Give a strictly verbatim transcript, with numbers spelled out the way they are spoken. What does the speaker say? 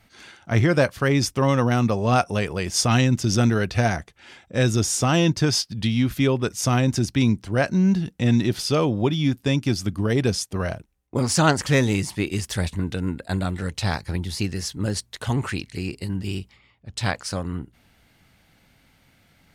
I hear that phrase thrown around a lot lately, science is under attack. As a scientist, do you feel that science is being threatened? And if so, what do you think is the greatest threat? Well, science clearly is, is threatened and, and under attack. I mean, you see this most concretely in the attacks on